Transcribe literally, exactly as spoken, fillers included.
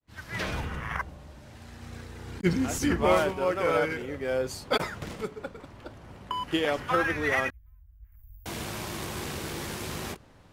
Did you I see my what happened to you guys? Yeah, I'm perfectly on.